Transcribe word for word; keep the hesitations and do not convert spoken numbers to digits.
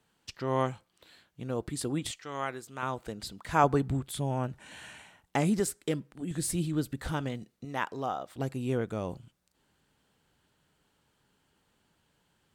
straw, you know, a piece of wheat straw out of his mouth and some cowboy boots on. And he just, you could see he was becoming Nat Love like a year ago.